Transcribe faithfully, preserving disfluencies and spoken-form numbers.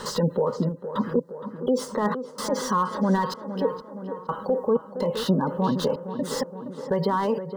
important इस तरह से साफ होना चाहिए कि आपको कोई इन्फेक्शन ना पहुंचे, बजाय